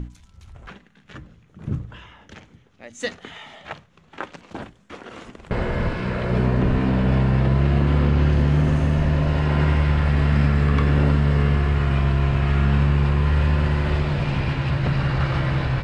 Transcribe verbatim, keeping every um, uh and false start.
All right, sit.